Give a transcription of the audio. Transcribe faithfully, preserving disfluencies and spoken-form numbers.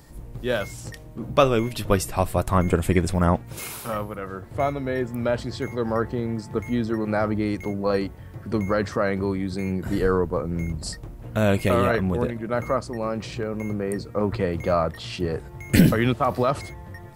Yes. By the way, we've just wasted half of our time trying to figure this one out. Uh, whatever. Find the maze and matching circular markings. The fuser will navigate the light with the red triangle using the arrow buttons. Uh, okay, All yeah, right, I'm with warning, it. Do not cross the line shown on the maze. Okay, god, shit. Are you in the top left?